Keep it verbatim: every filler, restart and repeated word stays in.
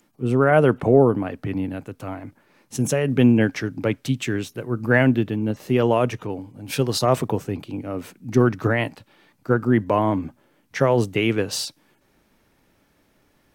was rather poor in my opinion at the time, since I had been nurtured by teachers that were grounded in the theological and philosophical thinking of George Grant, Gregory Baum, Charles Davis,